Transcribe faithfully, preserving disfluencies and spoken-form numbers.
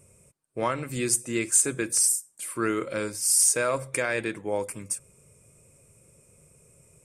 One views the exhibits through a self-guided walking tour.